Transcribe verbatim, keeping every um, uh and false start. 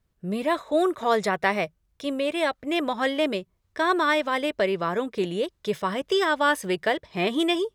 मेरा ख़ून खौल जाता है कि मेरे अपने मोहल्ले में कम आय वाले परिवारों के लिए किफ़ायती आवास विकल्प हैं ही नहीं।